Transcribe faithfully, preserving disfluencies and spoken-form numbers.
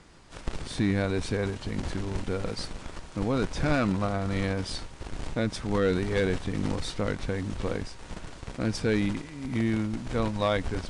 see how this editing tool does. And where the timeline is, that's where the editing will start taking place. Let's say you don't like this